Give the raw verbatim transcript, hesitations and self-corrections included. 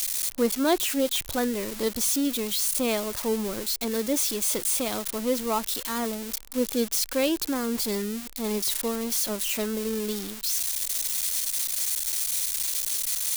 With much rich plunder the besiegers sailed homewards, and Odysseus set sail for his rocky island, with its great mountain and its forest of trembling leaves.